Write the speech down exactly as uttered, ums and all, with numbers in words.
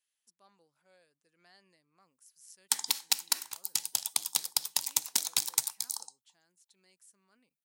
Bumble heard that a man named Monks was searching for new development. He thought he had capital chance to make some money.